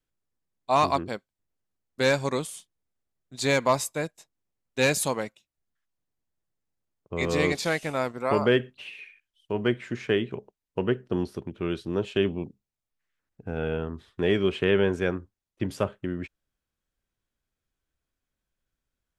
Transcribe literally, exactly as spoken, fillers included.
A. Hı hı. Apep, B. Horus, C. Bastet, D. Sobek. Geceye Ee, geçerken abi Ra. Sobek Sobek şu şey Sobek de Mısır mitolojisinden şey bu ee, neydi o şeye benzeyen timsah gibi bir